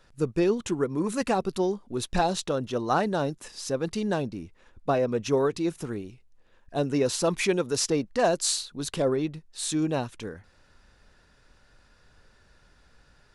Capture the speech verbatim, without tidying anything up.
The bill to remove the capital was passed on July ninth, seventeen ninety, by a majority of three, and the assumption of the state debts was carried soon after.